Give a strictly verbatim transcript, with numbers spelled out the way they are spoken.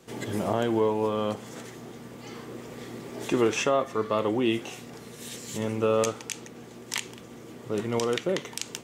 and I will uh, give it a shot for about a week and uh, let you know what I think.